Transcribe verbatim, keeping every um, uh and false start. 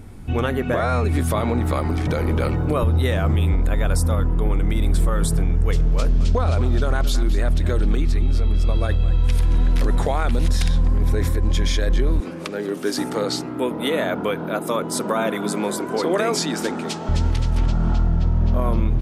When I get back... Well, if you find one, you find one. If you don't, you don't. Well, yeah, I mean, I gotta start going to meetings first and... Wait, what? Well, I mean, you don't absolutely have to go to meetings. I mean, it's not like a requirement. If they fit into your schedule, I know you're a busy person. Well, yeah, but I thought sobriety was the most important thing. So what thing. else are you thinking? Um...